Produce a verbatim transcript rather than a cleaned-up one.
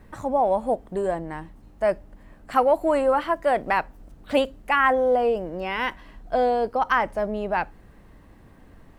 เขาบอกว่าหกเดือนนะแต่เขาก็คุยว่าถ้าเกิดแบบคลิกกันอะไรอย่างเงี้ยเออก็อาจจะมีแบบ